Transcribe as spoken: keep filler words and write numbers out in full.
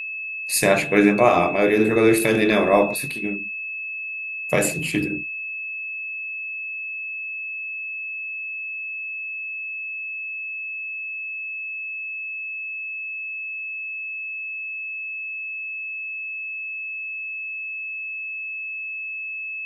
Você acha, por exemplo, ah, a maioria dos jogadores está ali na Europa, isso aqui não faz sentido.